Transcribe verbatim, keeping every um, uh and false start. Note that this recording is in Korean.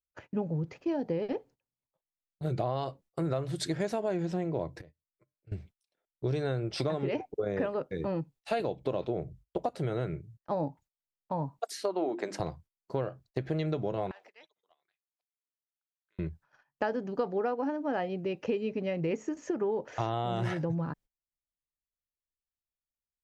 이런 거 어떻게 해야 돼? 아니, 나, 아니, 난 솔직히 회사 바이 회사인 것 같아. 음. 우리는 주간 아, 그래? 업무에 그런 거, 응, 차이가 없더라도 똑같으면은 어, 어. 똑같이 써도 괜찮아. 그걸 대표님도 뭐라 하나. 아, 그래? 음. 나도 누가 뭐라고 하는 건 아닌데 괜히 그냥 내 스스로 어, 아, 이게 너무